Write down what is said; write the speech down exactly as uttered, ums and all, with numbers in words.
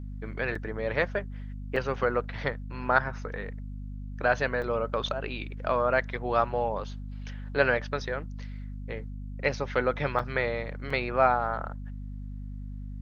en el primer jefe, y eso fue lo que más eh, gracia me logró causar. Y ahora que jugamos la nueva expansión, eh, eso fue lo que más me, me iba